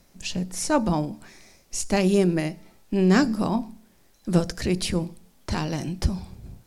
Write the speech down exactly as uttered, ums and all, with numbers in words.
przed sobą stajemy nago w odkryciu talentu.